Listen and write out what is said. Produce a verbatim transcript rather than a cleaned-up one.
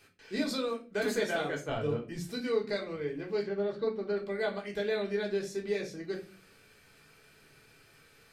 Io sono Dario Castaldo, in studio con Carlo Reglia, poi siete all'ascolto del programma italiano di Radio S B S di questo